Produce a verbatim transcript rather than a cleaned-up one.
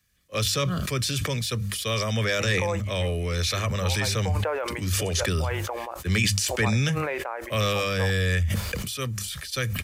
Og så ja. på et tidspunkt, så, så rammer hverdagen, og øh, så har man også ligesom udforsket det mest spændende. Og øh, så, så